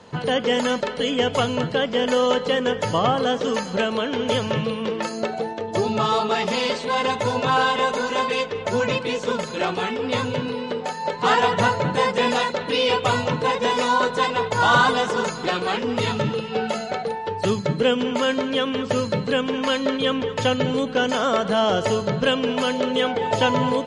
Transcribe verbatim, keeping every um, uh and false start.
जनप्रिय पंकजलोचन बालसुब्रह्मण्यम उमा महेश्वर कुमार गुरवे उडुपि सुब्रह्मण्यम हर भक्त जनप्रिय पंकजलोचन बालसुब्रह्मण्यम सुब्रह्मण्यम सुब्रह्मण्यम षण्मुखनाथ सुब्रह्मण्यम षण्मुख